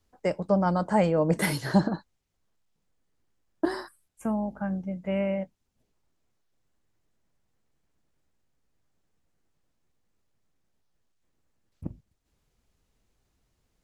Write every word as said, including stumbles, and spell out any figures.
て大人の対応みたいなそう感じで、